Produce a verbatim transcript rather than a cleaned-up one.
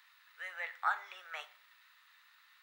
We will only make